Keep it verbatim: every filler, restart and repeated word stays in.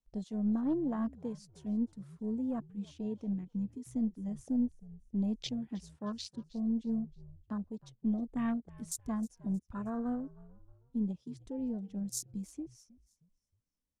Does your mind lack the strength to fully appreciate the magnificent lesson nature has forced upon you, and which no doubt stands unparalleled in the history of your species?